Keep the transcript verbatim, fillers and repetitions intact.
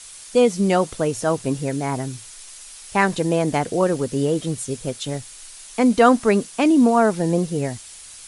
There's no place open here, madam. Countermand that order with the agency picture. And don't bring any more of them in here.